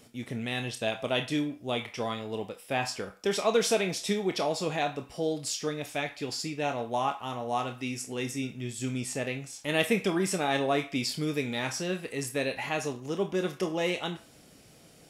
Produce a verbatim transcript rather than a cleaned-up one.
you can manage that, but I do like drawing a little bit faster. There's other settings too, which also have the pulled string effect. You'll see that a lot on a lot of these lazy Nozomi settings. And I think the reason I like the smoothing massive is that it has a little bit of delay on